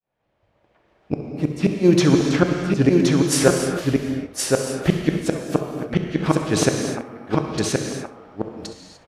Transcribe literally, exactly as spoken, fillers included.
Continue to return to the to self to the self. Pick yourself up. Pick your conscious self. Conscious self.